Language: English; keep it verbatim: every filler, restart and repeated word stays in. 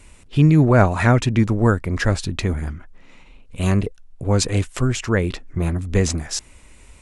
He knew well how to do the work entrusted to him, and was a first-rate man of business.